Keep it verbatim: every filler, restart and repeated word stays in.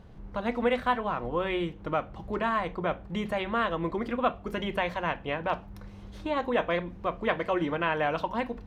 ตอนแรกกูไม่ได้คาดหวังเว้ยแต่แบบพอกูได้กูแบบดีใจมากอะมึงกูไม่คิดว่าแบบกูจะดีใจขนาดเนี้ยแบบเฮียกูอยากไปแบบกูอยากไปเกาหลีมานานแล้วแล้วเขาก็ให้กู